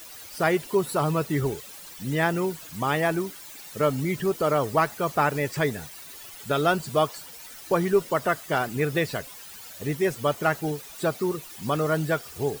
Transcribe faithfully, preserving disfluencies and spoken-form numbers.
साइटको सहमति हो, न्यानो, मायालु र मिठो तर वाक्क पार्ने छैन। द लन्च बक्स पहिलो पटकका निर्देशक रितेश बत्राको चतुर मनोरञ्जक हो।